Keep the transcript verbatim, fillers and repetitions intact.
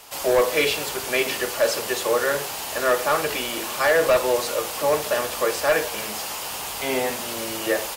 for patients with major depressive disorder, and there are found to be higher levels of pro-inflammatory cytokines in the